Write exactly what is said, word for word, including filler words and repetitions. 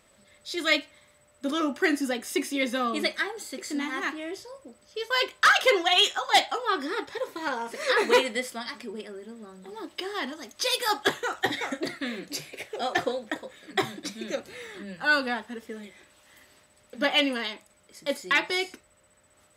She's like, the little prince who's like six years old. He's like, I'm six, six and a half, half years old. He's like, I can wait. I'm like, oh my god, pedophile. Like, I waited this long. I could wait a little longer. Oh my god. I was like, Jacob. Jacob. Oh, cool. cool. Jacob. Mm. Oh god, pedophilia. But anyway, it's, it's epic.